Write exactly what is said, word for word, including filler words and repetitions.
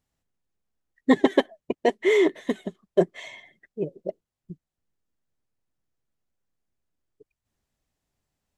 いやいや